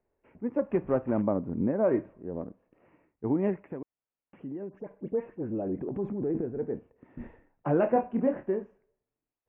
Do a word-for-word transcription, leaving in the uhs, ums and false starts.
Μην τσάπηκες προάθλημα πάνω του. Ναι, ρε, για πάνω του. Εγώ είμαι εξακόσιες χιλιάδες παίχτες, δηλαδή, όπως μου το είπες, ρε παιδί. Αλλά κάποιοι παίχτες